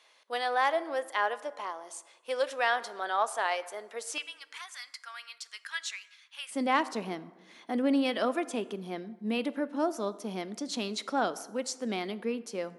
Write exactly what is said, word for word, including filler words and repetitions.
When Aladdin was out of the palace, he looked round him on all sides, and perceiving a peasant going into the country, hastened after him, and when he had overtaken him, made a proposal to him to change clothes, which the man agreed to.